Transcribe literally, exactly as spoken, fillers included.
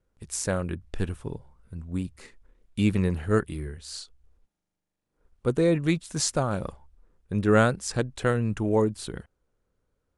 It sounded pitiful and weak, even in her ears. But they had reached the stile, and Durrance had turned towards her.